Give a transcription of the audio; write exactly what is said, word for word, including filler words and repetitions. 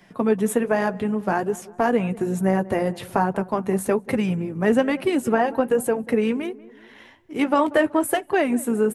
Como eu disse, ele vai abrindo vários parênteses, né? Até de fato acontecer o crime. Mas é meio que isso, vai acontecer um crime e vão ter consequências,